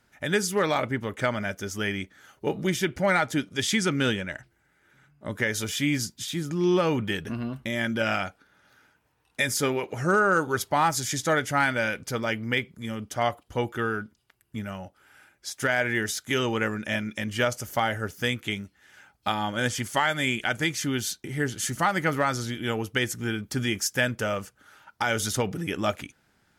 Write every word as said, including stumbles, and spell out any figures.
And this is where a lot of people are coming at this lady. Well, we should point out too that she's a millionaire. Okay, so she's she's loaded, mm-hmm. and uh, and so her response is she started trying to to like make you know talk poker, you know, strategy or skill or whatever, and and justify her thinking. Um, and then she finally, I think she was here. She finally comes around and says, you know, was basically to the extent of, I was just hoping to get lucky.